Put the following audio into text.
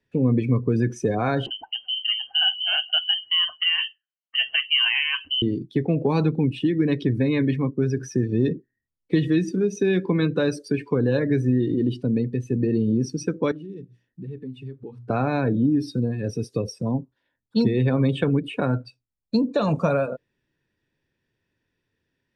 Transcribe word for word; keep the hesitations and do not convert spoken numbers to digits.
Não é a mesma coisa que você acha. Que que concordam contigo, né, que veem a mesma coisa que você vê. Porque às vezes se você comentar isso com seus colegas e eles também perceberem isso, você pode, de repente, reportar isso, né, essa situação, En porque realmente é muito chato. então, cara